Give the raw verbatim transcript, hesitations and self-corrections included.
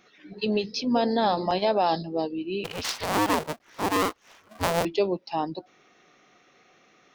imitimanama y'abantu babiri ishobora gukora mu buryo butandukanye